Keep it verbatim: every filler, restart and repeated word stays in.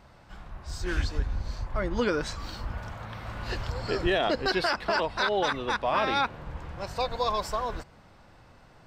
Seriously. I mean, look at this. It, yeah, it just cut a hole into the body. Let's talk about how solid this